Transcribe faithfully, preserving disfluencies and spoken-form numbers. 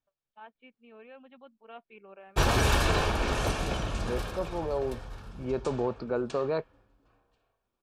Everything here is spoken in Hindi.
बातचीत नहीं हो रही और मुझे बहुत बुरा फील हो रहा है। मैं ब्रेकअप हो गया वो, ये तो बहुत गलत हो गया।